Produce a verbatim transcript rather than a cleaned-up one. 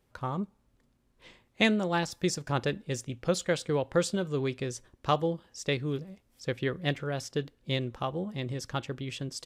com. And the last piece of content is the PostgreSQL person of the week is Pavel Stehule. So if you're interested in Pavel and his contributions